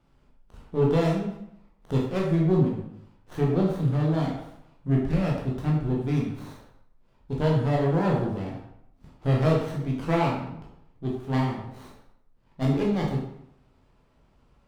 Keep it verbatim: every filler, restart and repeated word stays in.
ordained that every woman should once in her life repair to the temple of Venus, that on her arrival there, her head should be crowned with flowers, and in that